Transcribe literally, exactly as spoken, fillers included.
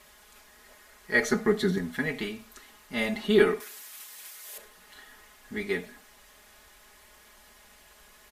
x approaches infinity, and here we get